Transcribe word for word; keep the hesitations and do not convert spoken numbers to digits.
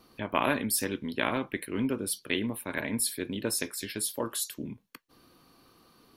Er war im selben Jahr Begründer des Bremer Vereins für Niedersächsisches Volkstum.